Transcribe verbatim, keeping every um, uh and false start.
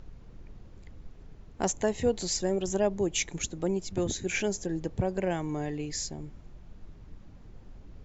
оставь отзыв своим разработчикам чтобы они тебя усовершенствовали до программы алиса